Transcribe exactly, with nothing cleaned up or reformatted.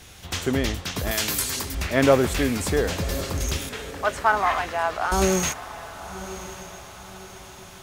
to me and, and other students here. What's fun about my job? Um,